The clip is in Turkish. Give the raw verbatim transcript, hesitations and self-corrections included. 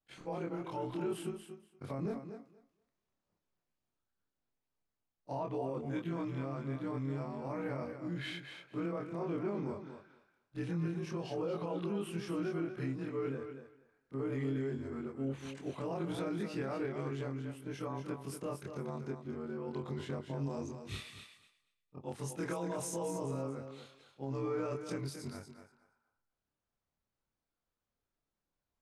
Var ya böyle kaldırıyorsun. Efendim? Abi o ne diyorsun ya, ne diyorsun ya, var ya, üf. Böyle bak ne oluyor biliyor musun? Dilimlerini şöyle havaya kaldırıyorsun, şöyle böyle peynir böyle. Böyle geliyor geliyor böyle, of, o kadar güzeldi ki ya, göreceğim üstüne şu Antep fıstığı attık da Antepli böyle o dokunuşu yapmam lazım. O fıstık almazsa olmaz abi. Onu böyle atacaksın üstüne.